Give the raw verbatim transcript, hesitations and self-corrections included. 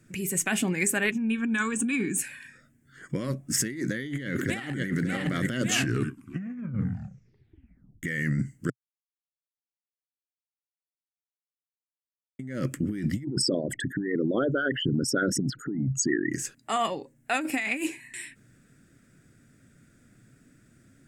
piece of special news that I didn't even know was news. Well, see, there you go, because yeah, I didn't even yeah, know about that yeah. shit. Game. Up with Ubisoft to create a live-action Assassin's Creed series. Oh, okay.